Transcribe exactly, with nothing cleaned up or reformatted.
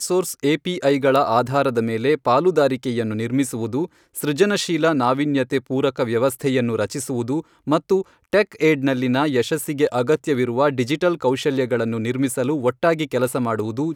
outsource ಎಪಿಐಗಳ ಆಧಾರದ ಮೇಲೆ ಪಾಲುದಾರಿಕೆಯನ್ನು ನಿರ್ಮಿಸುವುದು, ಸೃಜನಶೀಲ ನಾವೀನ್ಯತೆ ಪೂರಕ ವ್ಯವಸ್ಥೆಯನ್ನು ರಚಿಸುವುದು ಮತ್ತು ಟೆಕ್ ಏಡ್ ನಲ್ಲಿನ ಯಶಸ್ಸಿಗೆ ಅಗತ್ಯವಿರುವ ಡಿಜಿಟಲ್ ಕೌಶಲ್ಯಗಳನ್ನು ನಿರ್ಮಿಸಲು ಒಟ್ಟಾಗಿ ಕೆಲಸ ಮಾಡುವುದು